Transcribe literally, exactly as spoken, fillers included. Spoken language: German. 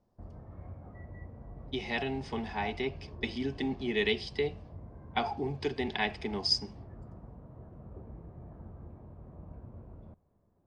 Die Herren von Heideck behielten ihre Rechte auch unter den Eidgenossen.